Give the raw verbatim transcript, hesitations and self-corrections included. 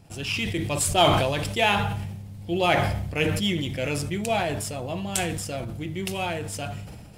Защиты, подставка локтя. Кулак противника разбивается, ломается, выбивается.